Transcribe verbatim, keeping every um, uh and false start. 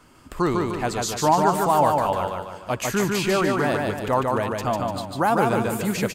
Proved has a stronger flower color, a true cherry red with dark red tones, rather than the fuchsia